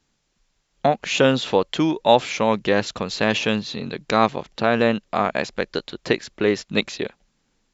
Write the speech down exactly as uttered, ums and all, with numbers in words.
Auctions for two offshore gas concessions in the Gulf of Thailand are expected to takes place next year